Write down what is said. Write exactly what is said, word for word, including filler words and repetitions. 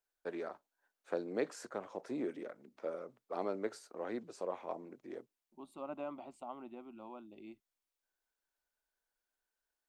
سريعة. فالميكس كان خطير يعني، انت عمل ميكس رهيب بصراحة عمرو دياب. بص، هو انا دايما بحس عمرو دياب اللي هو اللي ايه،